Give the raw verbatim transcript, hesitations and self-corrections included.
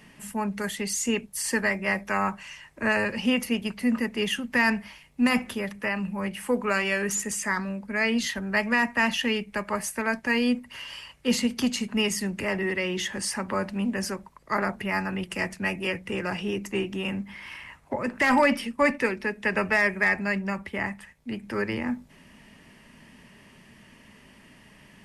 fontos és szép szöveget a hétvégi tüntetés után, megkértem, hogy foglalja össze számunkra is a meglátásait, tapasztalatait, és egy kicsit nézzünk előre is, ha szabad, mindazok alapján, amiket megéltél a hétvégén. Te hogy, hogy töltötted a Belgrád nagy napját, Viktória?